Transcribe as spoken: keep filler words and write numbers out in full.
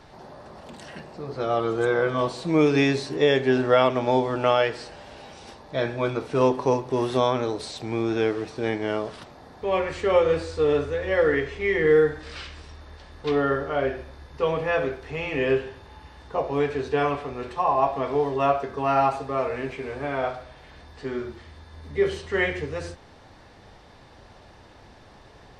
Those out of there, and I'll smooth these edges, round them over nice, and when the fill coat goes on, it'll smooth everything out. I want to show this uh, the area here where I don't have it painted, a couple inches down from the top, and I've overlapped the glass about an inch and a half to give strength to this.